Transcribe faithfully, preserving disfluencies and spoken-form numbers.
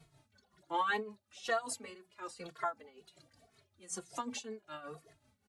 on shells made of calcium carbonate is a function of